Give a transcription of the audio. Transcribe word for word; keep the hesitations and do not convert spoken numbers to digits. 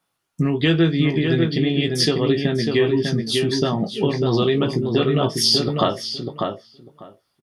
Nugad ad yili d nekkni i d tiɣrit aneggarut n tsuta ur neẓri ma tedder neɣ tesselqaf.